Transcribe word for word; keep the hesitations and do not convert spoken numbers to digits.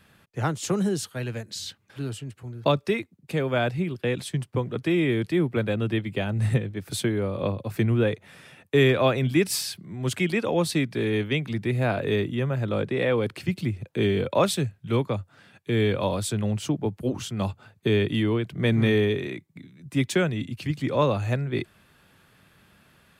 det har en sundhedsrelevans, lyder synspunktet. Og det kan jo være et helt reelt synspunkt, og det, det er jo blandt andet det, vi gerne vil forsøge at, at finde ud af. Øh, og en lidt, måske lidt overset øh, vinkel i det her øh, Irma-halløj, det er jo, at Kvickly øh, også lukker, øh, og også nogle superbrugsener øh, i øvrigt. Men øh, direktøren i, i Kvickly Odder, han vil